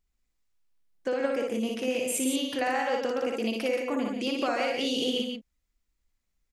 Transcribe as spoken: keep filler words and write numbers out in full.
Todo lo que tiene que, sí, claro, todo lo que tiene que ver con el tiempo. A ver, y, y